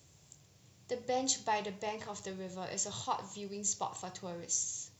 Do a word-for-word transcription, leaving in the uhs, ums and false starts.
the bench by the bank of the river is a hot viewing spot for tourists